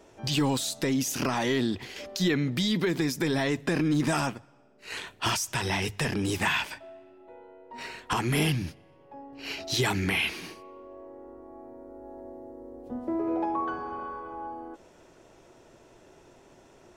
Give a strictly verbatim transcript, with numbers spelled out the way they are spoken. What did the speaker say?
Dios de Israel, quien vive desde la eternidad hasta la eternidad. Amén y amén.